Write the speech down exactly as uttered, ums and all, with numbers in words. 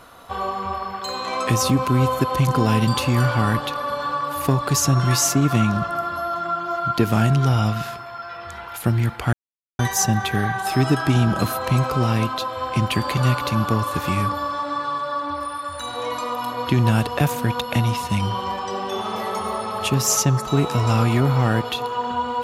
As you breathe the pink light into your heart, focus on receiving divine love from your heart center through the beam of pink light interconnecting both of you. Do not effort anything. Just simply allow your heart